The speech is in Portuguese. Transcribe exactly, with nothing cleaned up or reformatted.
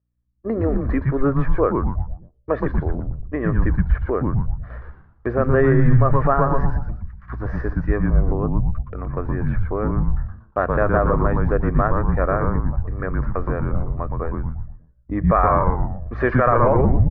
Nenhum tipo de desporto. Mas tipo, nenhum tipo de desporto. Depois andei uma fase, foda-se, sentia-me um lodo, eu não fazia desporto. Pá, até andava mais desanimado, caralho, tinha mesmo de fazer alguma coisa. E pá, comecei a jogar a bola.